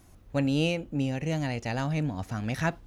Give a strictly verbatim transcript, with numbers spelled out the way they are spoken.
วันนี้มีเรื่องอะไรจะเล่าให้หมอฟังไหมครับ